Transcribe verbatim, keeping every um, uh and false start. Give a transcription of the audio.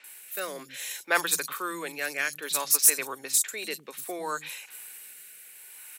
film. Members of the crew and young actors also say they were mistreated before